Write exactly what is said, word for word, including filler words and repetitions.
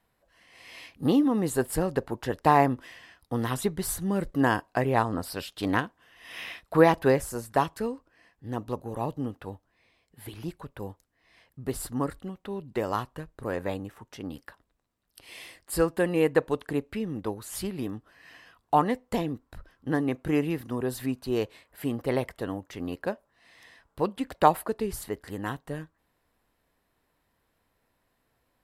Ние имаме за цел да подчертаем онази безсмъртна реална същина, която е създател на благородното, великото, безсмъртното от делата, проявени в ученика. Целта ни е да подкрепим, да усилим оня темп на непреривно развитие в интелекта на ученика под диктовката и светлината